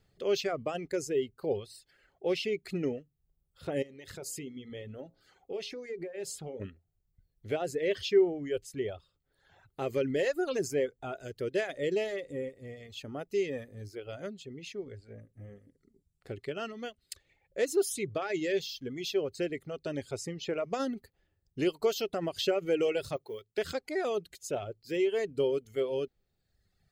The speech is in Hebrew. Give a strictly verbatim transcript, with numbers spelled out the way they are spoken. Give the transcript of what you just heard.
או שהבנק הזה יקרוס, או שיקנו נכסים ממנו, או שהוא יגייס הון, ואז איכשהו הוא יצליח. אבל מעבר לזה, אתה יודע, אלה, שמעתי איזה רעיון שמישהו, איזה כלכלן אומר, איזו סיבה יש למי שרוצה לקנות את הנכסים של הבנק, לרכוש אותם עכשיו ולא לחכות? תחכה עוד קצת, זה ירד עוד ועוד.